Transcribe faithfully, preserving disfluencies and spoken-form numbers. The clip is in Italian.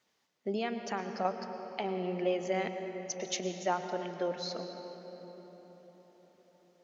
Liam Tuntock è un inglese specializzato nel dorso.